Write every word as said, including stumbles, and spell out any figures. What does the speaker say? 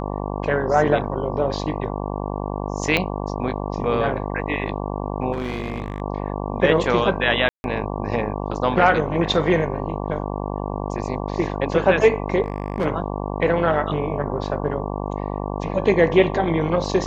que bailan sí. por los dos sitios. Sí, es muy, similar. muy de Pero hecho, fíjate, de allá vienen de los nombres. Claro, que muchos vienen de allí, claro. Sí, sí. sí Entonces, fíjate que, bueno, era una, una cosa, pero fíjate que aquí el cambio no se